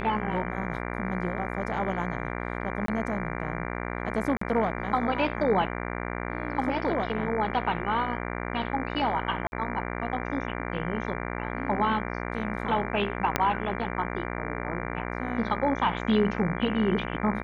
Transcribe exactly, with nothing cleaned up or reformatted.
ยังไงเยอะมากคนมันเยอะเขาจะเอาเวลาไหนเราก็ไม่แน่ใจเหมือนกันอาจจะสุ่มตรวจไหมเขาไม่ได้ตรวจเขาไม่ได้ตรวจเข้มงวดแต่ปั่นว่านักท่องเที่ยวอ่ะอาจจะต้องแบบก็ต้องซื่อสัตย์กับตัวเองที่สุดเพราะว่าเราไปแบบว่าเราอย่างตอนตีโผล่อย่างเงี้ยคือเขาก็อุตส่าห์ซีลถุงให้ดีเลย